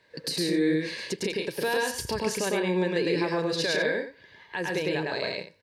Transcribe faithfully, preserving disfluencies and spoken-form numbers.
to depict the first Pakistani woman that you have on the show as being that way.